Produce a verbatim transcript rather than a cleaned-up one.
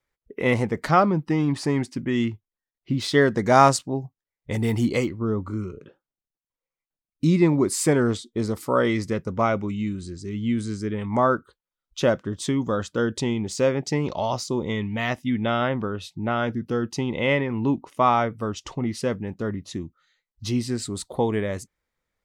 And the common theme seems to be he shared the gospel and then he ate real good. Eating with sinners is a phrase that the Bible uses. It uses it in Mark chapter two, verse thirteen to seventeen, also in Matthew nine, verse nine through thirteen, and in Luke five, verse twenty-seven and thirty-two. Jesus was quoted as